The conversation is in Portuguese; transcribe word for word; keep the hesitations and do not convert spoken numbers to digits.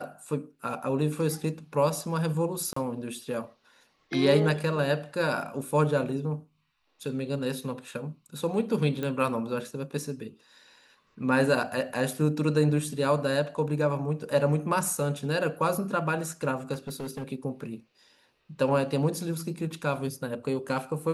foi, a, a- o livro foi escrito próximo à Revolução Industrial. E aí, Hum, naquela época, o fordialismo, se eu não me engano, é esse o nome que chama. Eu sou muito ruim de lembrar nomes, eu acho que você vai perceber. Mas a, a a estrutura da industrial da época obrigava muito, era muito maçante, né? Era quase um trabalho escravo que as pessoas tinham que cumprir. Então, é, tem muitos livros que criticavam isso na época, e o Kafka foi